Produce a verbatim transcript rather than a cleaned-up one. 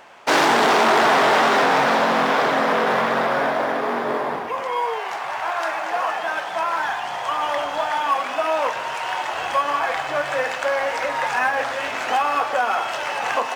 This man is Andy Parker.